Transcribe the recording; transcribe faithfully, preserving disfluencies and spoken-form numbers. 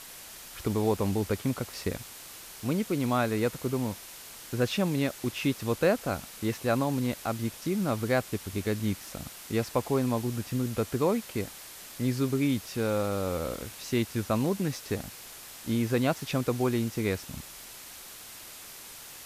чтобы вот он был таким, как все. Мы не понимали, я такой думаю, зачем мне учить вот это, если оно мне объективно вряд ли пригодится. Я спокойно могу дотянуть до тройки, не зубрить э, все эти занудности и заняться чем-то более интересным.